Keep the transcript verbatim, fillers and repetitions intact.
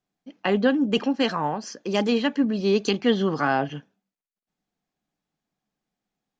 Elle donne des conférences et a déjà publié quelques ouvrages.